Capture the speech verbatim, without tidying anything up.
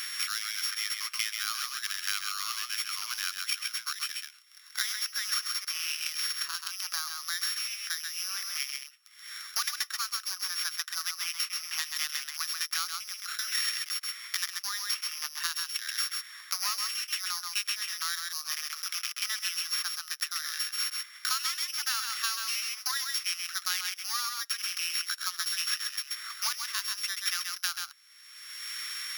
during the City of Spokane Valley. We're going to have her on in just a moment after some inspiration. Our inspiration today is talking about mercy for you and me. One of the consequences of the COVID nineteen pandemic was the docking of cruise ships and the quarantining of passengers. The Wall Street Journal featured an article that included interviews with some of the tourists, commenting about how being quarantined provided more opportunities for conversation. One passenger joked about